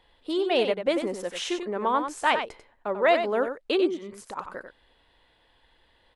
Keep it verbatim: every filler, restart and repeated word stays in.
He made a business of shooting 'em on sight, a reg'lar Injun stalker.